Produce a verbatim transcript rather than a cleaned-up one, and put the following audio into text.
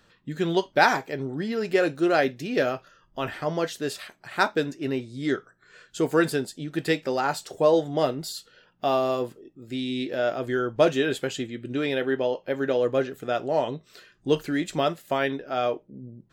you can look back and really get a good idea on how much this happens in a year. So, for instance, you could take the last twelve months of the uh, of your budget, especially if you've been doing an every every dollar budget for that long. Look through each month, find uh,